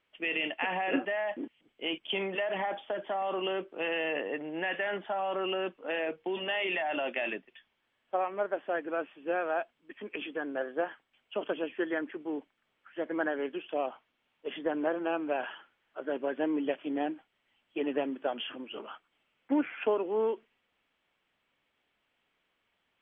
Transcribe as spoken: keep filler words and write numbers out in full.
verin. Əhərdə e, kimlər həbsə çağırılıb, e, nədən çağırılıb, e, bu nə ilə əlaqəlidir? Salamlar və saygılar sizə və bütün eşidənlərinizə. Çox təşəkkür edirəm ki, bu fürsəti mənə verdinizsə, eşidənlərlə və Azərbaycan milləti ilə yenidən bir danışığımız ola. Bu sorğu